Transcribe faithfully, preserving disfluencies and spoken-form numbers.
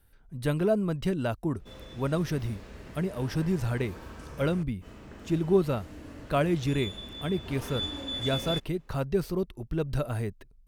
जंगलांमध्ये लाकूड, वनौषधी आणि औषधी झाडे, अळंबी, चिलगोजा, काळे जिरे आणि केसर यासारखे खाद्य स्रोत उपलब्ध आहेत.